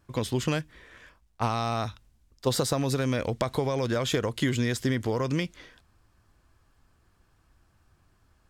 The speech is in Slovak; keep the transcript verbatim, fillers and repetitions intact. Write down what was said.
slušné. A to sa samozrejme opakovalo ďalšie roky, už nie s tými pôrodmi.